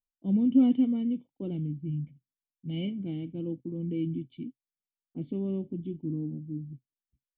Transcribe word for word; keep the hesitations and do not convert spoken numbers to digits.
Omuntu atamanyi kukola mizinga naye ng'ayagala okulonda enjuki asobola okugigula obuguzi.